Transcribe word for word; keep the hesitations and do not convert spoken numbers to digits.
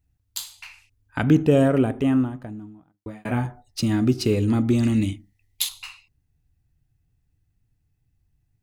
Abitero latin-na ka nongo agwera ceng abicel ma bino ni.